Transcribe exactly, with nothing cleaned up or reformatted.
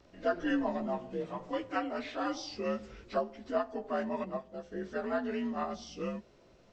T'as clé, mon renard, t'es renvoyé à la chasse. Ciao, tu t'accompagnes, mon renard, t'as fait faire la grimace.